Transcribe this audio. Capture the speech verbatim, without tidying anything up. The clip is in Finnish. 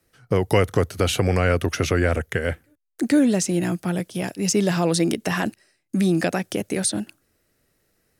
Koetko, että tässä mun ajatuksessa on järkeä? Kyllä siinä on paljonkin ja, ja sillä halusinkin tähän vinkatakin, että jos on